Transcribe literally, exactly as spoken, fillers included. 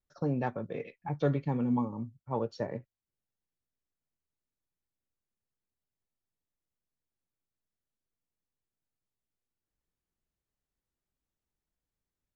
cleaned up a bit after becoming a mom, I would say.